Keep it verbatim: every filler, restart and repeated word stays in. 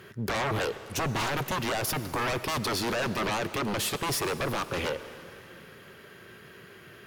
گاؤں ہے جو بھارتی ریاست گوا کے جزیرہ دیور کے مشرقی سرے پر واقع ہے۔